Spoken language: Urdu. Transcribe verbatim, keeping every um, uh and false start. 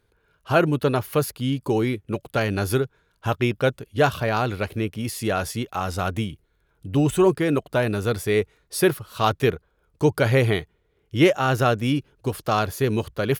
ہر متنفس کی کوئی نقطہ نظر، حقیقت یا خیال رکھنے کی سیاسی آزادی، دوسروں کے نقطہ نظر سے صرف خاطر کو کہے ہیں یہ آزادی گفتار سے مختلف